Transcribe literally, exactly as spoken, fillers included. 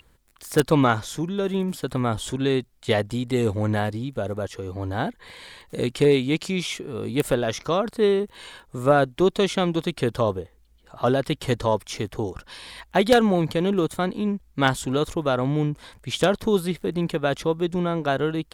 سه تا محصول داریم، سه تا محصول جدید هنری برای بچهای هنر که یکیش یه فلش کارته و دو تاش هم دو تا کتابه، حالت کتاب چطور. اگر ممکنه لطفاً این محصولات رو برامون بیشتر توضیح بدین که بچه‌ها بدونن قراره